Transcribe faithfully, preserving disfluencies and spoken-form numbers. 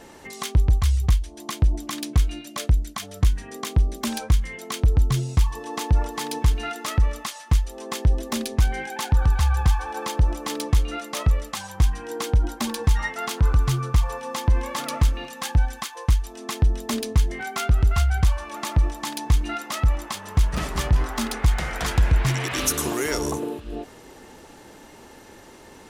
It's Korea.